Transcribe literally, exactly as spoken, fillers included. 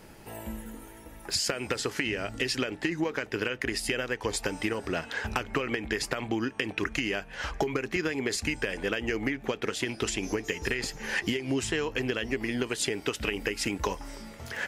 Santa Sofía es la antigua catedral cristiana de Constantinopla, actualmente Estambul, en Turquía, convertida en mezquita en el año mil cuatrocientos cincuenta y tres y en museo en el año mil novecientos treinta y cinco.